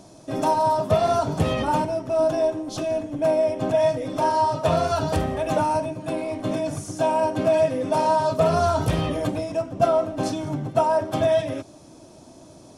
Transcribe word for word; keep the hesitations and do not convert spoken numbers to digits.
Lava, minor but engine made ready lava. Anybody need this sign ready lava? You need a bone to bite ready.